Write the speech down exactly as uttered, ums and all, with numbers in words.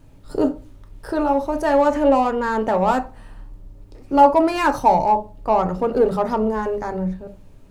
คือคือเราเข้าใจว่าเธอรอนานแต่ว่าเราก็ไม่อยากขอออกก่อนคนอื่นเขาทำงานกันเธอ